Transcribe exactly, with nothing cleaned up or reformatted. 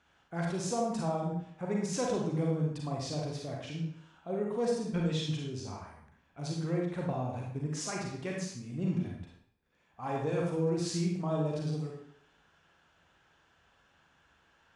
After some time, having settled the government to my satisfaction, I requested permission to resign, as a great cabal had been excited against me in England. I therefore received my letters of